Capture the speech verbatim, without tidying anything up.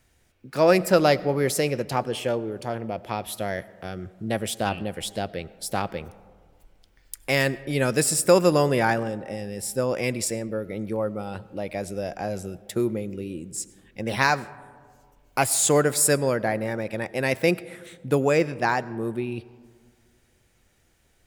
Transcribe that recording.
Going to like what we were saying at the top of the show, we were talking about Popstar, um, never stop, mm. never stopping, stopping. And you know, this is still The Lonely Island, and it's still Andy Samberg and Jorma like as the as the two main leads, and they have a sort of similar dynamic. And I and I think the way that that movie